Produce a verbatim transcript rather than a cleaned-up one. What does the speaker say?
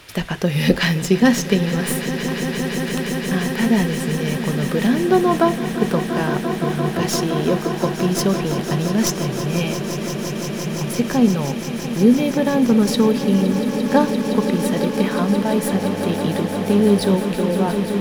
きたかという感じがしています。まあ、ただですね、このブランドのバッグとか昔よくコピー商品ありましたよね。世界の有名ブランドの商品がコピーされて販売されているっていう状況は